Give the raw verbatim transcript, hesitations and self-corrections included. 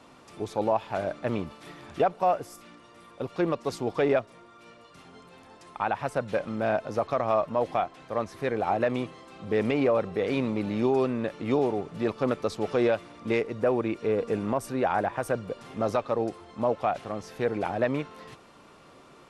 وصلاح أمين. يبقى القيمة التسويقية على حسب ما ذكرها موقع ترانسفير العالمي ب مئة وأربعين مليون يورو، دي القيمة التسويقية للدوري المصري على حسب ما ذكروا موقع ترانسفير العالمي.